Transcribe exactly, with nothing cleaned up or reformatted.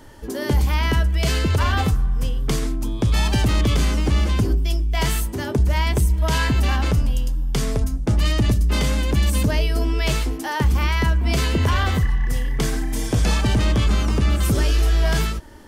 The habit of me. You think that's the best part of me. Swear you make a habit of me. Swear you look